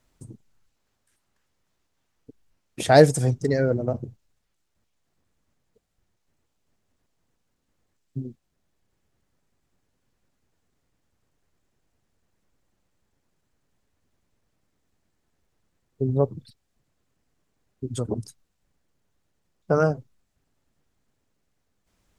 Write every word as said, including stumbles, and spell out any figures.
مش عارف انت فهمتني قوي ولا لا. مم. بالظبط. بالظبط. تمام.